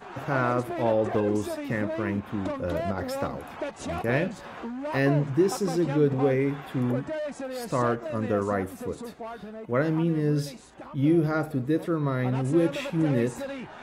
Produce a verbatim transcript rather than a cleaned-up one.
have all those camp rank to uh, maxed out, okay? And this is a good way to start on the right foot. What I mean is you have to determine which unit